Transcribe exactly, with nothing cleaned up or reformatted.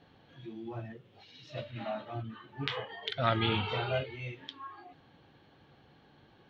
जो हुआ है इसे अपनी बारगाह में कबूल फरमाओ। आमीन। अल्लाह ये